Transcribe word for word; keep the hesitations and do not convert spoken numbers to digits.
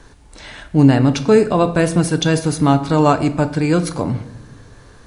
U Nemačkoj ova pesma se često smatrala i patriotskom.